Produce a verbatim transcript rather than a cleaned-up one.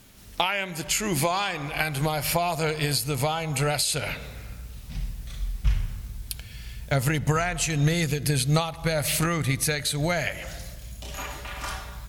I am the true vine, and my Father is the vine dresser. Every branch in me that does not bear fruit, he takes away.